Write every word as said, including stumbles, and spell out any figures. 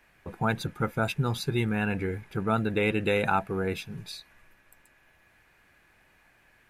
appoints a professional city manager to run the day-to-day operations.